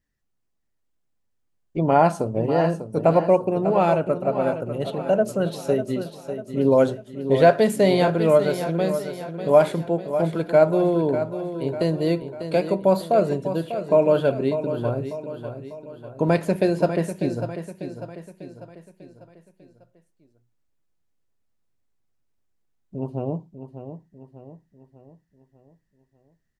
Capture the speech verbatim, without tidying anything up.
Que massa, Que velho. É, massa, eu velho. tava É, eu procurando uma tava área para procurando uma trabalhar área para também. Achei trabalhar também. interessante Achei isso aí de, interessante isso aí de de, loja. de Eu já loja. pensei Eu em já abrir loja pensei em assim, abrir loja mas assim, eu mas acho um pouco eu acho um pouco complicado complicado entender o que é que eu entender posso o que é que fazer, eu entendeu? posso Tipo, fazer, qual loja entendeu? abrir e Qual tudo loja mais. abrir, tudo mais. Como é que você fez essa Como é que você fez essa pesquisa? pesquisa? pesquisa? Uhum. Uhum, uhum, uhum, uhum, uhum.